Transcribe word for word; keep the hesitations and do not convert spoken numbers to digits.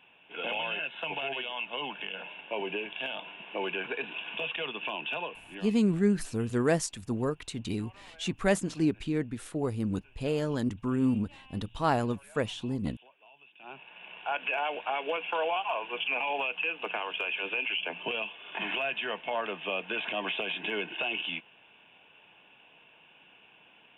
Uh, we have somebody we... on hold here. Oh, we do? Yeah. Oh, we do. Let's go to the phones. Hello. You're... Giving Reuther the rest of the work to do, she presently appeared before him with pail and broom and a pile of fresh linen. All this time? I, I, I was for a while. I was listening to the whole uh, Tisba conversation. It was interesting. Well, I'm glad you're a part of uh, this conversation, too, and thank you.